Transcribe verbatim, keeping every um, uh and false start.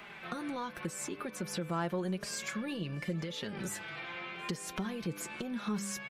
Unlock the secrets of survival in extreme conditions. Despite its inhospitable